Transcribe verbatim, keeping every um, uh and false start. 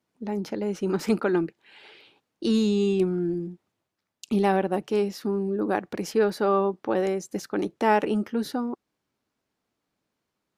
lancha le decimos en Colombia. Y, mm, y la verdad que es un lugar precioso, puedes desconectar, incluso